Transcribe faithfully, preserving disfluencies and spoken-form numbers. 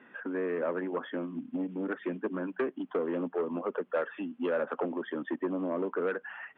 de averiguación muy, muy recientemente y todavía no podemos detectar si llegar a esa conclusión, si tiene o no algo que ver